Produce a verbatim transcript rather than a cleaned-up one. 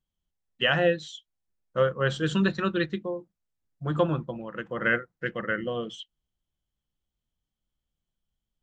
viajes, o, o es, es un destino turístico muy común, como recorrer, recorrer los...